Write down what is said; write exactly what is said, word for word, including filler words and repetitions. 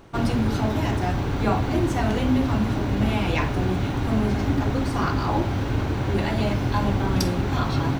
ความจริงเขาแค่อาจจะหยอกเล่นแซวเล่นด้วยความที่เขาเป็นแม่อยากจะมีคอมมูนิเคชั่นกับลูกสาวหรืออะไรอะไรประมาณนี้หรือเปล่าคะ